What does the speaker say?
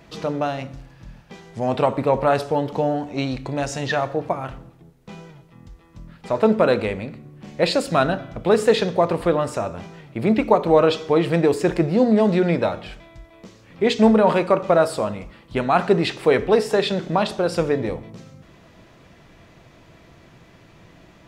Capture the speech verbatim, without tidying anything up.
Também vão ao tropical price ponto com e comecem já a poupar. Saltando para gaming, esta semana a PlayStation quatro foi lançada e vinte e quatro horas depois vendeu cerca de um milhão de unidades. Este número é um recorde para a Sony e a marca diz que foi a PlayStation que mais depressa vendeu.